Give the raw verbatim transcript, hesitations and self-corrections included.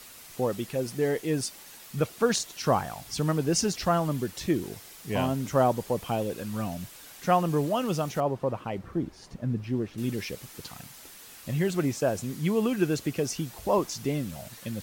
for it, because there is the first trial. So remember, this is trial number two yeah. on trial before Pilate in Rome. Trial number one was on trial before the high priest and the Jewish leadership at the time. And here's what he says. And you alluded to this because he quotes Daniel in the